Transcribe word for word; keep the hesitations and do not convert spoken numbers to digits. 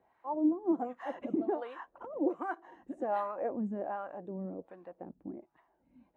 all along. Oh, so it was a, a door opened at that point.